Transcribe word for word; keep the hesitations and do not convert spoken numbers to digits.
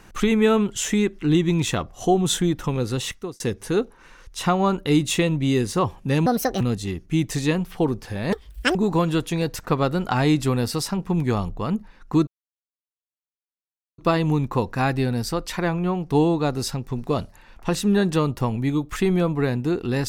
프리미엄 수입 리빙샵 홈 스위트홈에서 식도 세트, 창원 에이치 앤 비에서 내 몸속 에너지 비트젠 포르테, 한국 건조증에 특허받은 아이존에서 상품 교환권, 굿바이 문코 가디언에서 차량용 도어가드 상품권, 팔십 년 전통 미국 프리미엄 브랜드 레스